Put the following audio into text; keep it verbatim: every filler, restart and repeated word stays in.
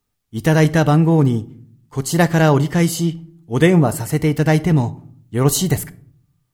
いただいた番号にこちらから折り返しお電話させていただいてもよろしいですか？